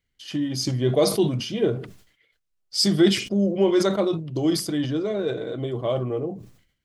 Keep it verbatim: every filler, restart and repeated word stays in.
gente se via quase todo dia. Se vê, tipo, uma vez a cada dois, três dias é, é meio raro, não é não?